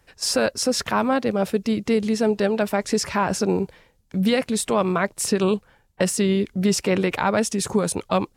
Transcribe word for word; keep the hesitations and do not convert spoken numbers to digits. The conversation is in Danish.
så, så skræmmer det mig, fordi det er ligesom dem, der faktisk har sådan virkelig stor magt til at sige, vi skal lægge arbejdsdiskursen om.